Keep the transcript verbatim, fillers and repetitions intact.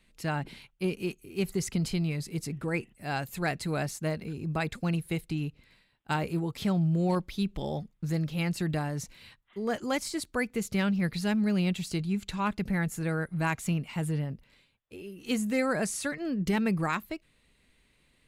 Uh, if this continues, it's a great uh, threat to us that by twenty fifty, uh, it will kill more people than cancer does. Let, let's just break this down here because I'm really interested. You've talked to parents that are vaccine hesitant. Is there a certain demographic